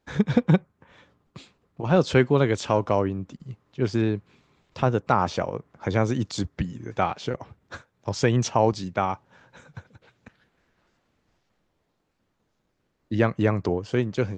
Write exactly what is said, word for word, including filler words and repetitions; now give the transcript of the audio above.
我还有吹过那个超高音笛，就是它的大小好像是一支笔的大小，然后声音超级大，一样一样多，所以你就很